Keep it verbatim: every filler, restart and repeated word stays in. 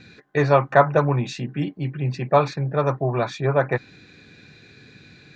És el cap de municipi i principal centre de població d'aquest municipi.